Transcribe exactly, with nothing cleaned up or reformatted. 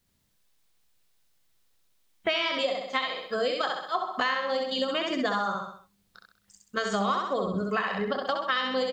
Xe điện chạy với vận tốc ba mươi ki lô mét trên giờ mà gió thổi ngược lại với vận tốc hai mươi